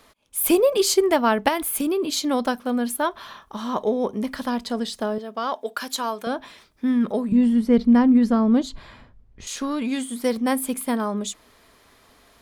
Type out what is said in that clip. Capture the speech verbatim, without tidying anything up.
Senin işin de var. Ben senin işine odaklanırsam, aa, o ne kadar çalıştı acaba? O kaç aldı? Hmm, o yüz üzerinden yüz almış. Şu yüz üzerinden seksen almış.